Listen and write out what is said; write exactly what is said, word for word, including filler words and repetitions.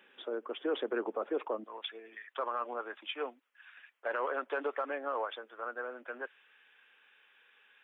cuestións e preocupacións cando se toman alguna decisión, pero eu entendo tamén, ou a xente tamén debe de entender